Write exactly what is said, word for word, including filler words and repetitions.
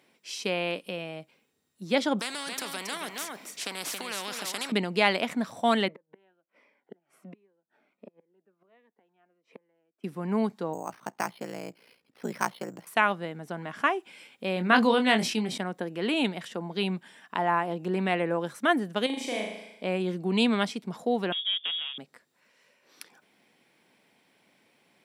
שיש הרבה מאוד תובנות שנאספו לאורך השנים בנוגע לאיך נכון לדבר, להסביר, לדברר את העניין הזה של טבעונות או הפחתה של צריכה של בשר ומזון מהחי, מה גורם לאנשים לשנות הרגלים, איך שומרים על ההרגלים האלה לאורך זמן, זה דברים שארגונים ממש התמחו ולא...